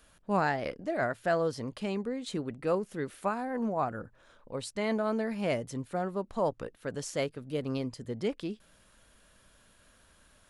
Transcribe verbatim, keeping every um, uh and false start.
Why, there are fellows in Cambridge who would go through fire and water, or stand on their heads in front of a pulpit for the sake of getting into the dickey.